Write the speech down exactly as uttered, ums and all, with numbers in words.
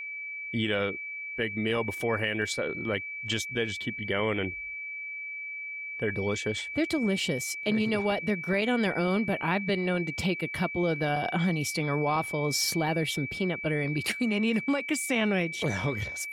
eat a big meal beforehand or so, like just they just keep you going, and they're delicious. They're delicious. And you know what? They're great on their own, but I've been known to take a couple of the Honey Stinger waffles, slather some peanut butter in between, and eat them like a sandwich. Oh, yes.